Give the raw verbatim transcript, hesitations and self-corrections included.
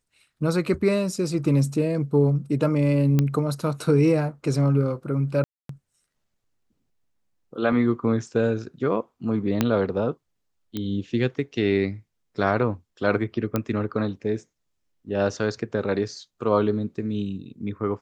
No sé qué pienses, si tienes tiempo y también cómo ha estado tu día, que se me olvidó preguntar. Hola amigo, ¿cómo estás? Yo muy bien, la verdad. Y fíjate que, claro, claro que quiero continuar con el test. Ya sabes que Terraria es probablemente mi, mi juego